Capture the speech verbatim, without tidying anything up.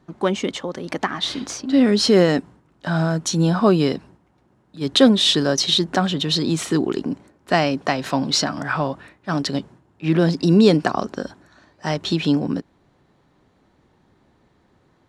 滚雪球的一个大事情。对，而且呃几年后也也证实了，其实当时就是一四五零在带风向，然后让整个舆论一面倒的来批评我们。